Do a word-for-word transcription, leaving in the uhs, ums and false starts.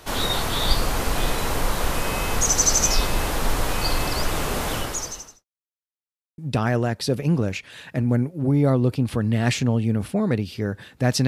dialects of English. And when we are looking for national uniformity here, that's an